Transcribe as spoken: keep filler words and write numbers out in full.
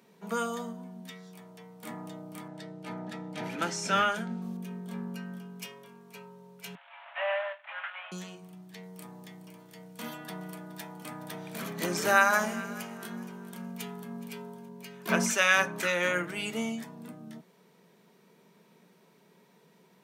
My son, as I, I sat there reading